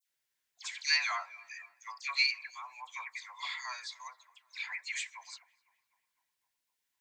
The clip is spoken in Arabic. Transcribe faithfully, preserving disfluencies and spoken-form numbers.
بتلاقي الع البلطجي اللي معاه المطوة اللي بيطلّعها الحاجات دي مش موجودة.